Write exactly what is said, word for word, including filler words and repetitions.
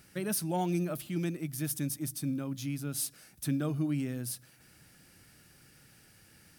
greatest longing of human existence is to know Jesus, to know who he is.